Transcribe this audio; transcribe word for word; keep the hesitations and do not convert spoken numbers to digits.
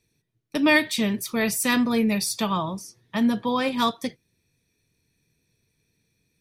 The merchants were assembling their stalls, and the boy helped the